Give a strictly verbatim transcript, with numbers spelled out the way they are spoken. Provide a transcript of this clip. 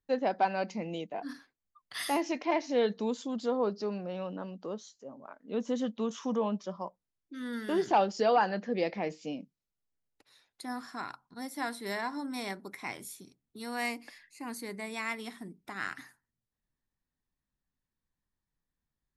这才搬到城里的。但是开始读书之后就没有那么多时间玩，尤其是读初中之后，就是嗯，小学玩的特别开心。真好。我小学后面也不开心，因为上学的压力很大。